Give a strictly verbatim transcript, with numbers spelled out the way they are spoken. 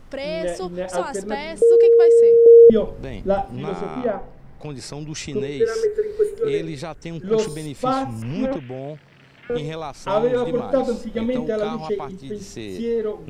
preço, ne, ne, são as peças, o que, que vai ser? Bem, na condição do chinês, ele já tem um custo-benefício muito bom em relação aos demais. Então o carro, a partir de ser